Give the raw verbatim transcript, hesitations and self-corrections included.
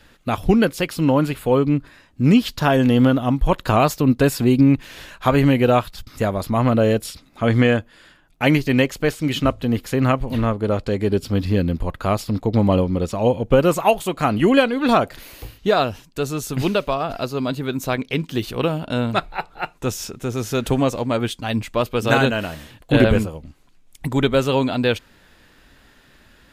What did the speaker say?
nach hundertsechsundneunzig Folgen nicht teilnehmen am Podcast und deswegen habe ich mir gedacht, ja, was machen wir da jetzt? Habe ich mir eigentlich den nächstbesten geschnappt, den ich gesehen habe und habe gedacht, der geht jetzt mit hier in den Podcast und gucken wir mal, ob, wir das auch, ob er das auch so kann. Julian Übelhack. Ja, das ist wunderbar. Also manche würden sagen, endlich, oder? Äh, das, das ist äh, Thomas auch mal erwischt. Nein, Spaß beiseite. Nein, nein, nein. Gute ähm, Besserung. Gute Besserung an der Stelle.